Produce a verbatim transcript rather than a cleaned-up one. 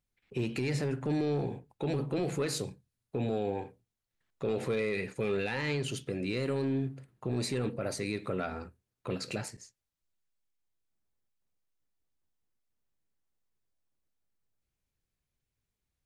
Eh, quería saber cómo, cómo, cómo fue eso, cómo, cómo fue, fue online, suspendieron, cómo hicieron para seguir con la, con las clases.